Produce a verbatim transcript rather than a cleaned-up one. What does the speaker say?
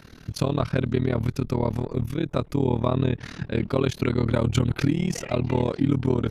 co na herbie miał wytatuowany koleś, którego grał John Cleese, albo ilu było